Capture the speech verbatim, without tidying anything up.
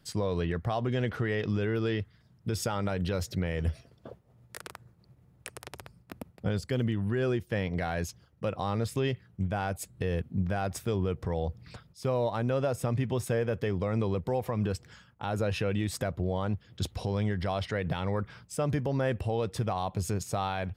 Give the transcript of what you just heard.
slowly. You're probably going to create literally the sound I just made. And it's going to be really faint, guys. But honestly, that's it. That's the lip roll. So I know that some people say that they learn the lip roll from just, as I showed you, step one, just pulling your jaw straight downward. Some people may pull it to the opposite side.